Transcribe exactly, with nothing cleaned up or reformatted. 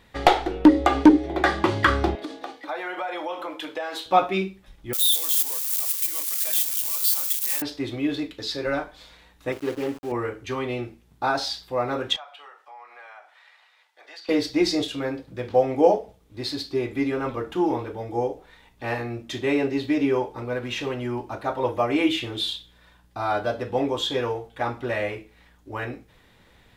Hi everybody, welcome to Dance Puppy, your source for Apertura percussion as well as how to dance this music, et cetera. Thank you again for joining us for another chapter on, uh, in this case, this instrument, the bongo. This is the video number two on the bongo. And today in this video, I'm going to be showing you a couple of variations uh, that the bongocero can play when